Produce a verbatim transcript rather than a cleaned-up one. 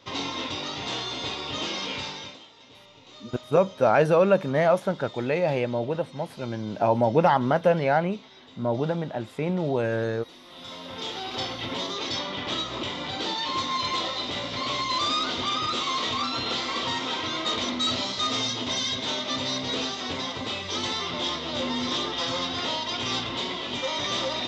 بالظبط، عايز اقول لك ان هي اصلا ككليه هي موجوده في مصر من، او موجوده عامه يعني، موجوده من ألفين و